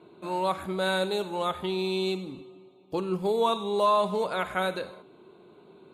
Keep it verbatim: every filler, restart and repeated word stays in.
الرحمن الرحيم قل هو الله أحد